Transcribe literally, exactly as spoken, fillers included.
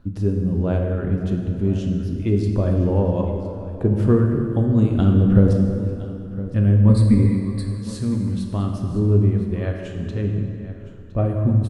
in the latter into divisions is by law conferred only on the present, and I must be able to assume responsibility of the action taken, by whom